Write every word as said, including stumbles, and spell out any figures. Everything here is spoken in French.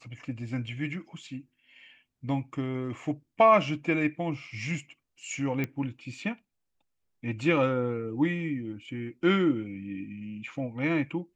respecter des individus aussi. Donc, il ne faut pas jeter l'éponge juste sur les politiciens et dire euh, oui, euh, c'est eux, ils, ils font rien et tout.